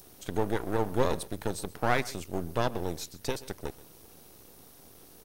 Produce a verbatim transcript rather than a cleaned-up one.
to go get real goods because the prices were doubling statistically.